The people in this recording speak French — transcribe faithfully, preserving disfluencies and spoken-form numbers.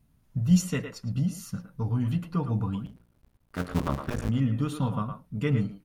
dix-sept BIS rue Victor Aubry, quatre-vingt-treize mille deux cent vingt Gagny